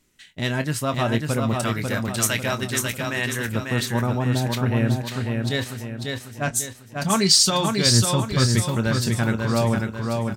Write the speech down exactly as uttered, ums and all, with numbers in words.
And I just love how they put him with Tony Deppen, just like how they did like Commander, the first one-on-one match for him. Just, just that's Tony's so good and so perfect for them to kind of grow and grow.